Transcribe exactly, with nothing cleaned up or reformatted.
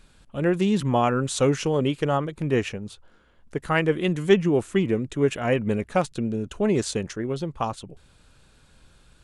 Under these modern social and economic conditions, the kind of individual freedom to which I had been accustomed in the twentieth century was impossible.